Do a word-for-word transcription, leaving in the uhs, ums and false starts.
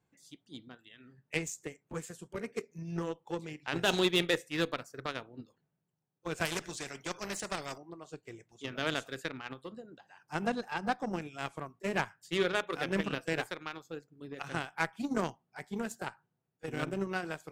Hippie, más bien. Este, pues se supone que no comería. Anda muy bien vestido para ser vagabundo. Pues ahí le pusieron, yo con ese vagabundo no sé qué le pusieron. Y andaba en las Tres Hermanos, ¿dónde andará? Anda, anda como en la frontera. Sí, ¿verdad? Porque anda en las Tres Hermanos es muy de acá. Ajá, aquí no, aquí no está, pero anda en una de las fronteras.